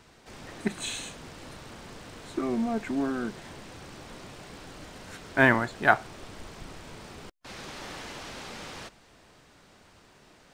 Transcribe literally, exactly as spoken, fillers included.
It's so much work. Anyways, yeah.